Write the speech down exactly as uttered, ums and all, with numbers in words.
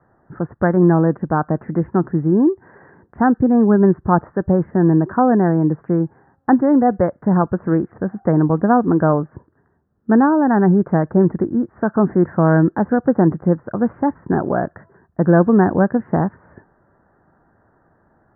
for spreading knowledge about their traditional cuisine, championing women's participation in the culinary industry, and doing their bit to help us reach the Sustainable Development Goals. Manal and Anahita came to the Eat Stockholm Food Forum as representatives of the Chefs Network, a global network of chefs